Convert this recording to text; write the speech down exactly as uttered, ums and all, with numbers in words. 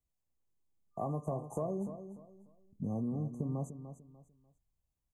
انا توقعي يعني ممكن مثلا